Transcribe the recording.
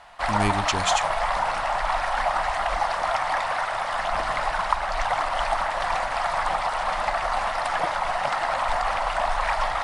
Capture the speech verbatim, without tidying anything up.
He made a gesture.